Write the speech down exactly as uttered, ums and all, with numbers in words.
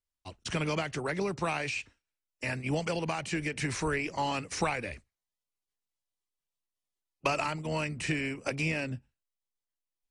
It's going to go back to regular price, and you won't be able to buy two, get two free on Friday. But I'm going to, again,